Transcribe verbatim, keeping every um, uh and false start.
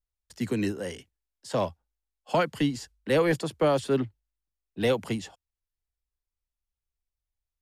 de går nedad. Så høj pris, lav efterspørgsel, lav pris.